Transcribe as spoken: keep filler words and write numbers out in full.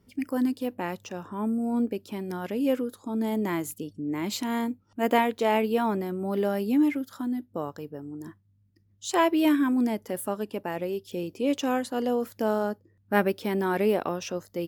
فکر میکنه که بچه هامون به کناره رودخانه نزدیک نشن و در جریان ملایم رودخانه باقی بمونن. شبیه همون اتفاقی که برای کیتی چهار ساله افتاد و به کناره آشفته